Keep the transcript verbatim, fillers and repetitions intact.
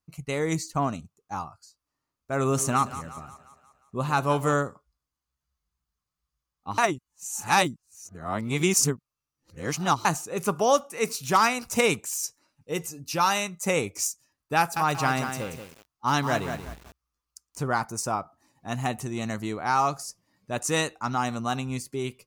Kadarius Toney, Alex. Better listen up here, bud. We'll have over... Hey, hey, they're going to give you some... There's no... Yes, it's a bold... It's giant takes. It's giant takes. That's my giant, giant take. take. I'm ready, I'm ready to wrap this up and head to the interview. Alex, that's it. I'm not even letting you speak.